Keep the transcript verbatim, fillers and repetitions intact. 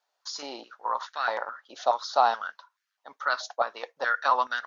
sea or a fire, he fell silent, impressed by the, their elemental